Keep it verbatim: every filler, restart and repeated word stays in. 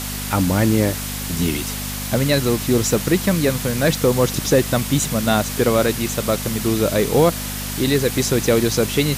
Амания девять. А меня зовут Юр Сапрыкин. Я напоминаю, что вы можете писать нам письма на сперва ради собака медуза точка ай о или записывать аудиосообщения